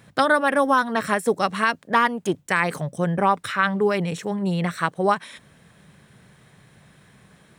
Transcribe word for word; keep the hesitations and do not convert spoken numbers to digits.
ต้องระมัดระวังนะคะสุขภาพด้านจิตใจของคนรอบข้างด้วยในช่วงนี้นะคะเพราะว่า